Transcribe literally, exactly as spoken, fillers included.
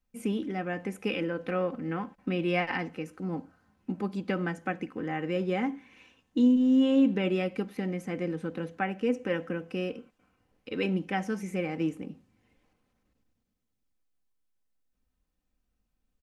Sí, la verdad es que el otro no, me iría al que es como un poquito más particular de allá y vería qué opciones hay de los otros parques, pero creo que en mi caso sí sería Disney.